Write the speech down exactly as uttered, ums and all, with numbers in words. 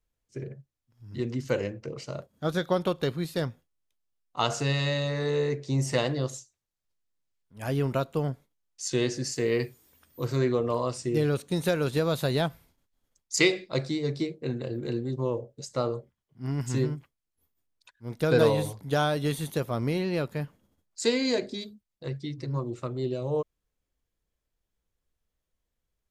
Sí, bien diferente, o sea, ¿Hace cuánto te fuiste? hace quince años. Hay un rato. Sí, sí, sí. Por eso digo, no, De sí. los quince los llevas allá. Sí, aquí, aquí, en el, el mismo estado. Sí, Ujú. ¿Qué onda? ¿Ya, pero ya, ya hiciste familia o qué? sí, aquí, aquí tengo a mi familia ahora.